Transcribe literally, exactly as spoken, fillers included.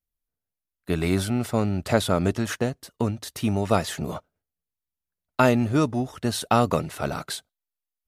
Gelesen von Tessa Mittelstädt und Timo Weißschnur. Ein Hörbuch des Argon Verlags.